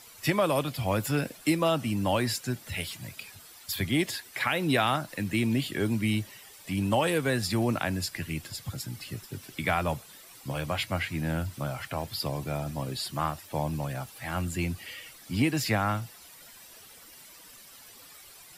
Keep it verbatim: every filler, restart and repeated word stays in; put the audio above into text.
Thema lautet heute immer die neueste Technik. Es vergeht kein Jahr, in dem nicht irgendwie die neue Version eines Gerätes präsentiert wird. Egal ob neue Waschmaschine, neuer Staubsauger, neues Smartphone, neuer Fernsehen. Jedes Jahr